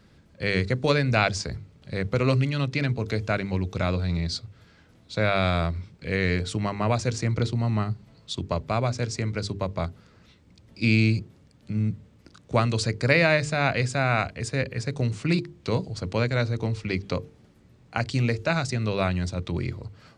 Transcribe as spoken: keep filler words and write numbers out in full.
eh, que pueden darse, eh, pero los niños no tienen por qué estar involucrados en eso. O sea, eh, su mamá va a ser siempre su mamá, su papá va a ser siempre su papá. Y mm, cuando se crea esa, esa, ese, ese conflicto, o se puede crear ese conflicto, a quien le estás haciendo daño es a tu hijo.